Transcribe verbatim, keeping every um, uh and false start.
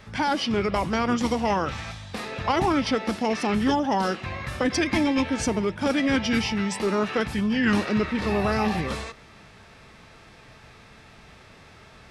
passionate about matters of the heart. I want to check the pulse on your heart by taking a look at some of the cutting-edge issues that are affecting you and the people around here.